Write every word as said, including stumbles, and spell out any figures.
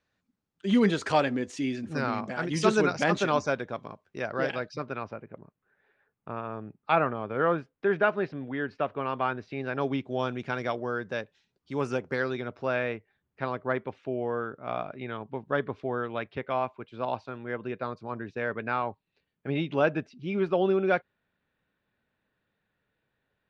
You wouldn't just cut him mid-season for no, being bad. I mean, you something, just something else had to come up. Yeah, right. Yeah. Like something else had to come up. Um, I don't know. There was, there's definitely some weird stuff going on behind the scenes. I know week one we kind of got word that he was like barely going to play, kind of like right before, uh, you know, right before like kickoff, which was awesome. We were able to get down some unders there, but now, I mean, he led the. He was the only one who got